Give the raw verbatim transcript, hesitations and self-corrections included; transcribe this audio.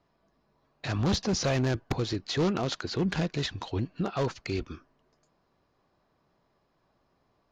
Er musste seine Position aus gesundheitlichen Gründen aufgeben.